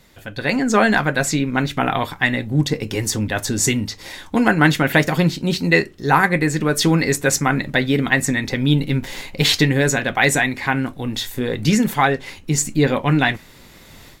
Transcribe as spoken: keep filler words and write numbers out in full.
verdrängen sollen, aber dass sie manchmal auch eine gute Ergänzung dazu sind. Und man manchmal vielleicht auch in, nicht in der Lage der Situation ist, dass man bei jedem einzelnen Termin im echten Hörsaal dabei sein kann. Und für diesen Fall ist Ihre Online-